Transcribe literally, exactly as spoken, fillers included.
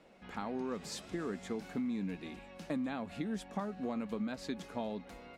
Power of Spiritual Community. And now here's part one of a message called